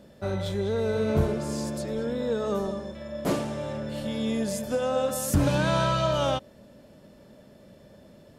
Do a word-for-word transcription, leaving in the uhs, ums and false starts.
Magisterial, he's the smell.